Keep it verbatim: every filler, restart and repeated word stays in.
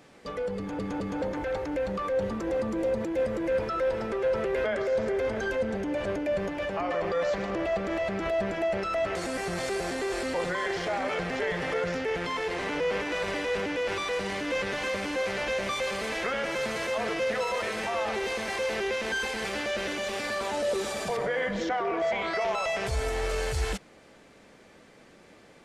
Shall see God.